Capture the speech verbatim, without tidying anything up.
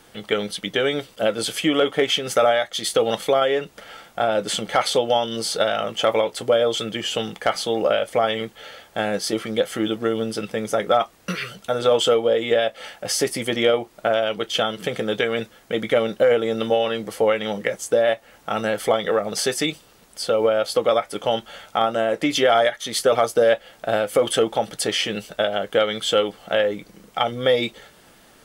I'm going to be doing. Uh, there's a few locations that I actually still want to fly in. Uh, there's some castle ones. Uh, I'll travel out to Wales and do some castle uh, flying, uh, see if we can get through the ruins and things like that. And there's also a, uh, a city video uh, which I'm thinking of doing, maybe going early in the morning before anyone gets there and uh, flying around the city. So uh, I've still got that to come, and uh, D J I actually still has their uh, photo competition uh, going, so uh, I may